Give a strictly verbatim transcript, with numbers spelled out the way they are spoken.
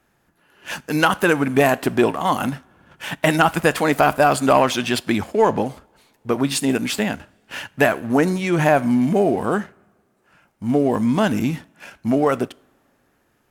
Not that it would be bad to build on, and not that that twenty-five thousand dollars would just be horrible, but we just need to understand that when you have more, more money, more of the